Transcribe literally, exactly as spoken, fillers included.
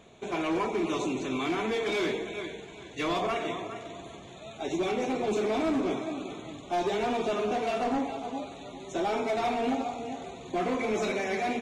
लड़वा तुमचा मुसलमानां में कलवे जवाब राखे अजवाने का मुसलमानां में आजाना मुसलमान करता हूँ सलाम कलाम हूँ पढ़ो के मसर का